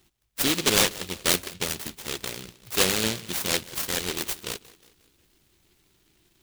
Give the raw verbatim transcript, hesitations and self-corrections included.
Due to the lack of a bug bounty program, Diana decided to start her exploit.